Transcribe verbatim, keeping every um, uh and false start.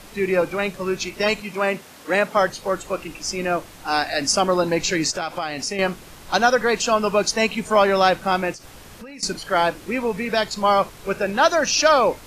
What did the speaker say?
studio. Dwayne Colucci, thank you, Dwayne. Rampart Sportsbook and Casino uh, and Summerlin. Make sure you stop by and see him. Another great show in the books. Thank you for all your live comments. Please subscribe. We will be back tomorrow with another show